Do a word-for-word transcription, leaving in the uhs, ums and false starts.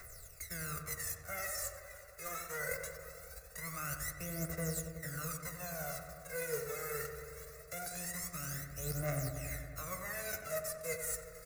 to express your hurt through my experiences and most of all through your word. In Jesus' name, amen. Alright, let's get started.